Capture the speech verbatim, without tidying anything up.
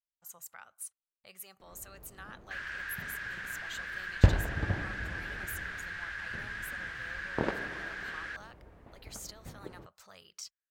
Brussels sprouts example. So it's not like it's this big special thing. It's just the more grain seems, the more items that are available for a potluck. Like you're still filling up a plate,